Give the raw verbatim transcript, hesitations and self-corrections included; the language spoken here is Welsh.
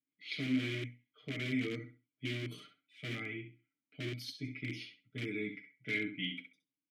Llongau chwaraewr uwch ffrau, pont sticyll beryg drewgi.